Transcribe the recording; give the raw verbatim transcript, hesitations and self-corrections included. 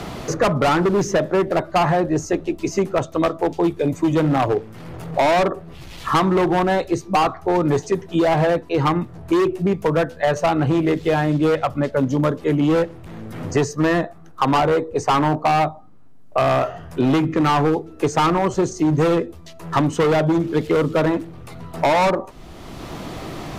इसका ब्रांड भी सेपरेट रखा है जिससे कि किसी कस्टमर को कोई कंफ्यूजन ना हो। और हम लोगों ने इस बात को निश्चित किया है कि हम एक भी प्रोडक्ट ऐसा नहीं लेके आएंगे अपने कंज्यूमर के लिए जिसमें हमारे किसानों का आ, लिंक ना हो। किसानों से सीधे हम सोयाबीन प्रोक्योर करें और